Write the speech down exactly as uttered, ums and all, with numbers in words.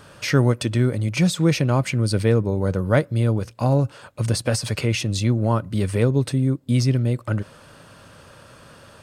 sure what to do, and you just wish an option was available where the right meal with all of the specifications you want be available to you, easy to make under